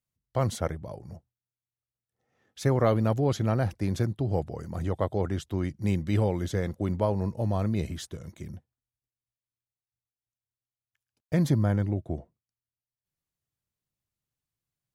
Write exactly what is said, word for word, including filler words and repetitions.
Panssarivaunu. Seuraavina vuosina nähtiin sen tuhovoima, joka kohdistui niin viholliseen kuin vaunun omaan miehistöönkin. Ensimmäinen luku.